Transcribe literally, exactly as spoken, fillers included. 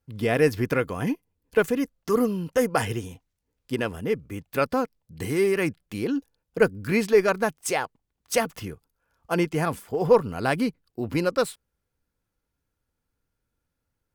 ग्यारेजभित्र गएँ र फेरि तुरुन्तै बाहिरिएँ किनभने भित्र त धेरै तेल र ग्रिजले गर्दा च्यापच्याप थियो अनि त्यहाँ फोहोर नलागी उभिन त